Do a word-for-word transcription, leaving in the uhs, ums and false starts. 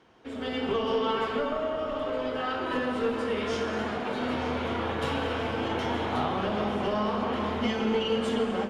You mean to